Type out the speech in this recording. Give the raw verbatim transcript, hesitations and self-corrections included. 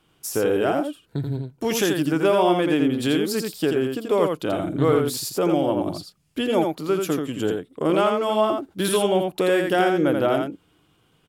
eğer bu şekilde devam edemeyeceğimiz iki kere iki dört yani. Böyle bir sistem olamaz. Bir noktada çökecek. Önemli olan biz o noktaya gelmeden